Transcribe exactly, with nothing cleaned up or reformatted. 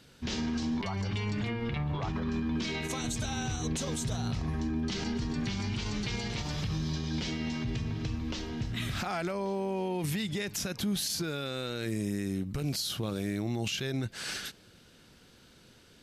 Rockin', rockin'. Five style, toe style. Allô, Viguettes à tous euh, et bonne soirée. On enchaîne